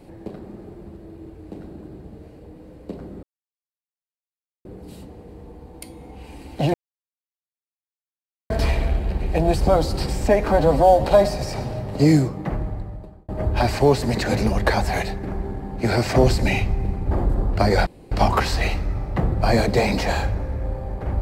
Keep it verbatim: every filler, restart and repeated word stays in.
In this most sacred of all places. You have forced me to it, Lord Cuthred. You have forced me by your hypocrisy, by your danger.